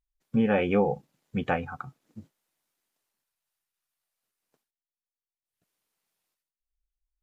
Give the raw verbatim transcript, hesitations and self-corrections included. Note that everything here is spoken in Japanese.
未来を見たい派か。